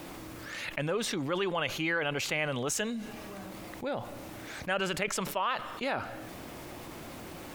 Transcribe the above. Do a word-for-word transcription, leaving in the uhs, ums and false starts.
And those who really want to hear and understand and listen will. Now, does it take some thought? Yeah.